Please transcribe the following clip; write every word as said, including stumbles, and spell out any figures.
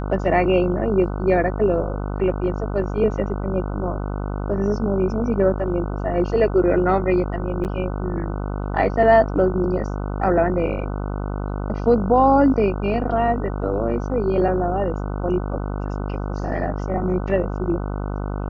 pues era gay, ¿no? Y, yo, y ahora que lo, que lo pienso, pues sí, o sea, sí tenía como pues esos modismos y luego también pues a él se le ocurrió el nombre y yo también dije, mmm, a esa edad los niños hablaban de, de fútbol, de guerras, de todo eso y él hablaba de Simple y Pocket, así que pues la verdad sí era muy predecible.